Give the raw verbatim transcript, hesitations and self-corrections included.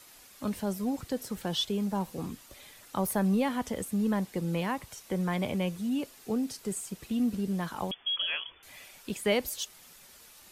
und versuchte zu verstehen, warum. Außer mir hatte es niemand gemerkt, denn meine Energie und Disziplin blieben nach außen. Ich selbst